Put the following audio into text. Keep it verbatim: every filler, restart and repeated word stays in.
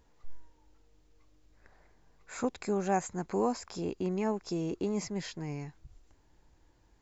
шутки ужасно плоские и мелкие и не смешные